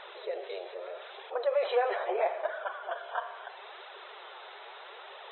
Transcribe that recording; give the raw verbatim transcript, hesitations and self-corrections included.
เขียนเองใช่ไหมมันจะไปเขียนไหน